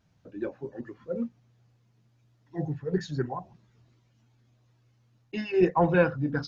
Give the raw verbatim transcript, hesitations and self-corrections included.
d'ailleurs anglophone, francophone, excusez-moi, et envers des personnes